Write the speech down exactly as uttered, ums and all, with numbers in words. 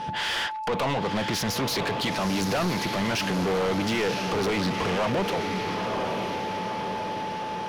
По тому, как написаны инструкции, какие там есть данные, ты поймешь, как бы, где производитель проработал,